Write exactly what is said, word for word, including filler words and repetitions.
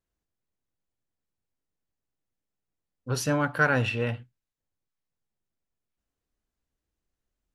Você é um acarajé.